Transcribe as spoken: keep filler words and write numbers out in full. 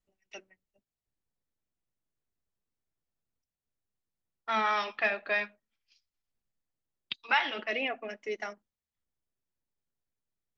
fondamentalmente. Ah, ok, ok. Bello, carino come attività.